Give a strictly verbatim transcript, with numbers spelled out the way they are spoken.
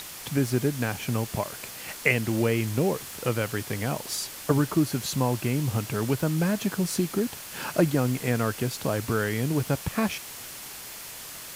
visited national park, and way north of everything else. A reclusive small game hunter with a magical secret, a young anarchist librarian with a passion